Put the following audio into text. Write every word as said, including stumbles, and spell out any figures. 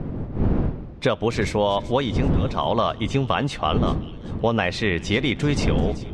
这不是说我已经得着了，已经完全了，我乃是竭力追求。